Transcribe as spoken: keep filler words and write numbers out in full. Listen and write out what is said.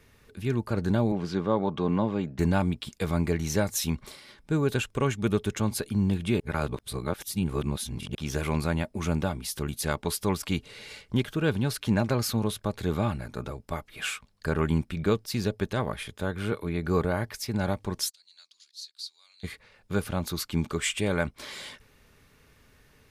Wielu kardynałów wzywało do nowej dynamiki ewangelizacji. Były też prośby dotyczące innych dziedzin i zarządzania urzędami Stolicy Apostolskiej. Niektóre wnioski nadal są rozpatrywane, dodał papież. Caroline Pigozzi zapytała się także o jego reakcję na raport stanie nadużyć seksualnych we francuskim kościele.